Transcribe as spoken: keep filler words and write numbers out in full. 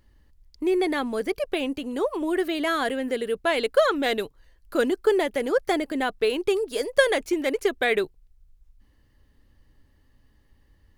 నిన్న నా మొదటి పెయింటింగ్ను మూడు వేల ఆరు వందల రూపాయలకు అమ్మాను. కొనుక్కున్నతను తనకు నా పెయింటింగ్ ఎంతో నచ్చిందని చెప్పాడు.